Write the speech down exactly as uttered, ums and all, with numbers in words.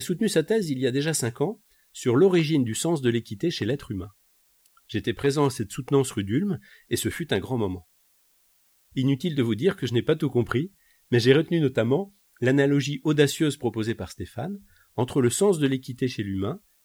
soutenu sa thèse il y a déjà cinq ans sur l'origine du sens de l'équité chez l'être humain. J'étais présent à cette soutenance rue d'Ulm et ce fut un grand moment. Inutile de vous dire que je n'ai pas tout compris, mais j'ai retenu notamment l'analogie audacieuse proposée par Stéphane entre le sens de l'équité chez l'humain